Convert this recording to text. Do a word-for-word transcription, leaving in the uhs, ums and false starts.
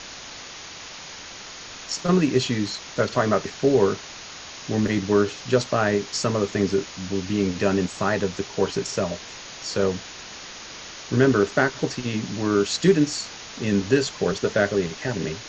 some of the issues that I was talking about before were made worse just by some of the things that were being done inside of the course itself. So remember, faculty were students in this course, the Faculty Academy,